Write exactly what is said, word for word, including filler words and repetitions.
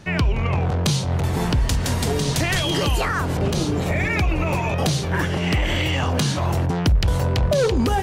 Hell no! Oh, hell no! Good job! Oh, hell no! Oh, hell no! Oh, my